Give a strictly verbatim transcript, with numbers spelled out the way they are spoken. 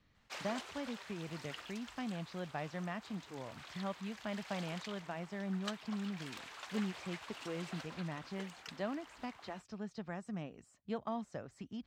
That's why they created their free financial advisor matching tool to help you find a financial advisor in your community. When you take the quiz and get your matches, don't expect just a list of resumes. You'll also see each